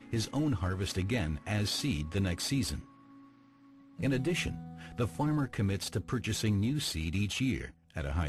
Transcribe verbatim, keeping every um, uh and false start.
his own harvest again as seed the next season. In addition, the farmer commits to purchasing new seed each year at a high